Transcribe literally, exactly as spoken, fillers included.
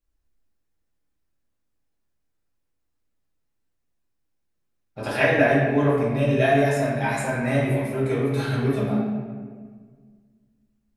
فتخيل لعيب كوره في النادي الاهلي، احسن احسن نادي في افريقيا، يقول له يقول له طب ما